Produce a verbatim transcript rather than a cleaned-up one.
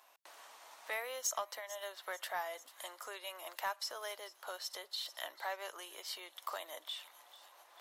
Various alternatives were tried, including encapsulated postage and privately issued coinage.